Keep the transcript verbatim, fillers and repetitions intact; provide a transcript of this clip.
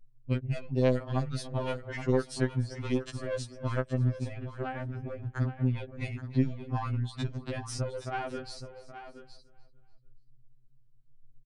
But there are the smaller, short significant rest from the company of paid due honors to the dead Salafavis.